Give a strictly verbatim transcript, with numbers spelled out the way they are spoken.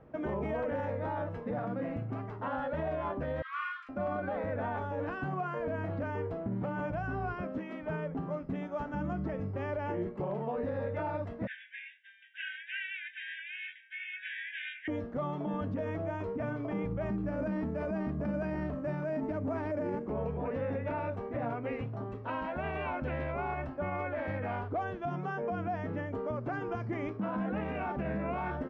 Me llegaste a mí, aléjate, tolera. La voy a echar para vacilar contigo la noche entera. ¿Y cómo llegaste? ¿Y cómo llegaste a mí? Vente, vente, vente, vente, vente afuera. ¿Y cómo llegaste a mí? Aléjate, bandolera. Con los mambos leyen cosando aquí. Aléjate, bandolera.